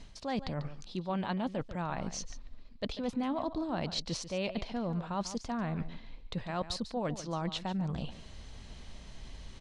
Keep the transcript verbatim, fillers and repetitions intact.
Later, he won another prize, but he was now obliged to stay at home half the time to help support the large family.